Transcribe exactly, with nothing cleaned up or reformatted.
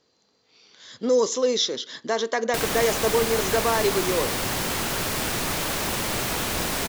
Ну, слышишь, даже тогда, когда я с тобой не разговариваю.